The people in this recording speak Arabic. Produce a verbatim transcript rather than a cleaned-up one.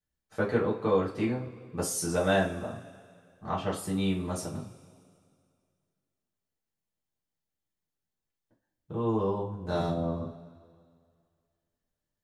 فاكر اوكا وارتيجا بس زمان بقى، عشر سنين مثلا. اوه ده